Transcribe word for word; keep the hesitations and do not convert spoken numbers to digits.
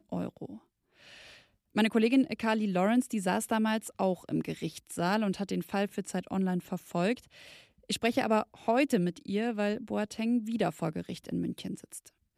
Euro. Meine Kollegin Carly Lawrence, die saß damals auch im Gerichtssaal und hat den Fall für Zeit Online verfolgt. Ich spreche aber heute mit ihr, weil Boateng wieder vor Gericht in München sitzt.